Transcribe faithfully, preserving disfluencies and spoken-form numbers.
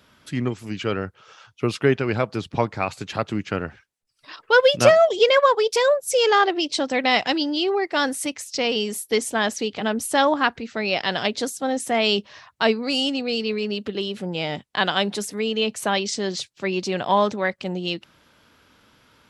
see enough of each other. So it's great that we have this podcast to chat to each other. Well, we now, don't, you know what, we don't see a lot of each other now. I mean, you were gone six days this last week, and I'm so happy for you. And I just want to say, I really, really, really believe in you. And I'm just really excited for you doing all the work in the U K.